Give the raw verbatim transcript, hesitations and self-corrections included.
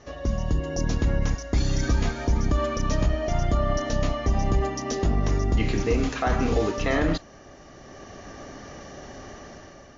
You can then tighten all the cams.